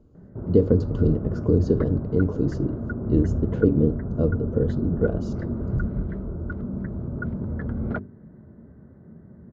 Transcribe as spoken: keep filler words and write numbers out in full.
The difference between exclusive and inclusive is the treatment of the person addressed.